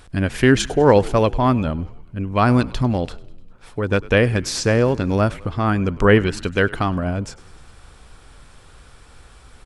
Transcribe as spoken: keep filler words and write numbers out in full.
And a fierce quarrel fell upon them, and violent tumult, for that they had sailed and left behind the bravest of their comrades.